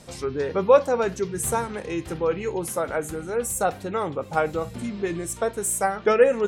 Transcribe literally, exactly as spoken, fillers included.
شده و با توجه به سهم اعتباری استان از نظر ثبت نام و پرداختی به نسبت سهم دارای